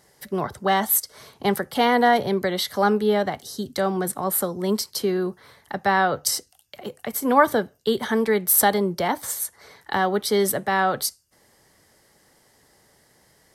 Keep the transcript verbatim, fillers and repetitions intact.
Northwest. And for Canada, in British Columbia, that heat dome was also linked to about, it's north of eight hundred sudden deaths, uh, which is about